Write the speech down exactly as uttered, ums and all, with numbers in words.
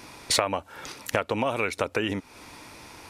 sama. Ja että on mahdollista, että ihmiset